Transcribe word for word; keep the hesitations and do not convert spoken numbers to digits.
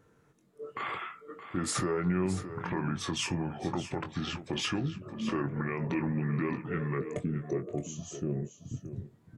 Ese año realiza su mejor participación, terminando el mundial en la quinta posición.